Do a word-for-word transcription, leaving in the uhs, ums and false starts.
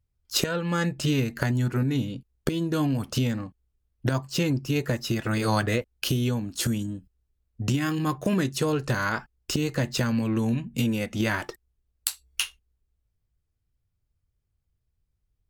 Cal man tye ka nyuto ni piny dong otyeno dok ceng tye ka cito i ode ki yomcwiny. Dyang ma kome col tar tye ka camo lum i nget yat.